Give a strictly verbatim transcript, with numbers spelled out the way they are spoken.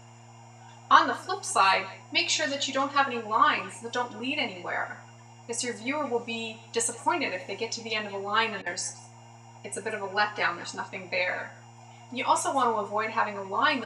On the flip side, make sure that you don't have any lines that don't lead anywhere, because your viewer will be disappointed if they get to the end of a line and there's it's a bit of a letdown, there's nothing there. You also want to avoid having a line